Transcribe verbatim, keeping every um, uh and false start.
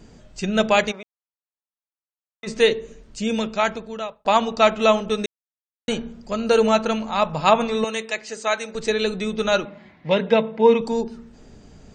చిన్నపాటి ఇస్తే చీమ కాటు కూడా పాము కాటులా ఉంటుంది. కొందరు మాత్రం ఆ భావనలోనే కక్ష సాధింపు చర్యలకు దిగుతున్నారు. వర్గ పోరుకు